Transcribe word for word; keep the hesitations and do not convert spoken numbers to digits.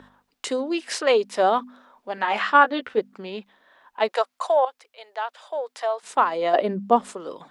Two weeks later, when I had it with me, I got caught in that hotel fire in Buffalo.